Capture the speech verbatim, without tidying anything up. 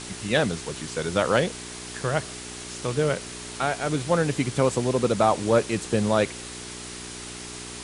P M is what you said. Is that right? Correct. Still do it. I, I was wondering if you could tell us a little bit about what it's been like